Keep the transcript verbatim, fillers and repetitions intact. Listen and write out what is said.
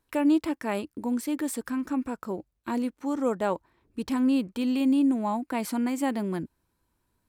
अस्कारनि थाखाय गंसे गोसोखां खाम्फाखौ आलिपुर र'डआव बिथांनि दिल्लीनि न'आव गायसननाय जादोंमोन।